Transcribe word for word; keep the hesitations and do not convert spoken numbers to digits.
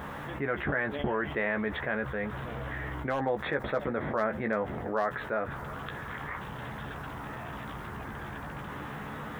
you know, transport damage kind of thing. Normal chips up in the front, you know, rock stuff.